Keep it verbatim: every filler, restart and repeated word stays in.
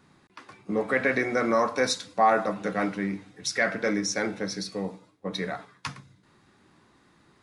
Located in the northeast part of the country, its capital is San Francisco Gotera.